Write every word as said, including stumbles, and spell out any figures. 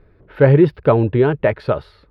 فہرست کاؤنٹیاں ٹیکساس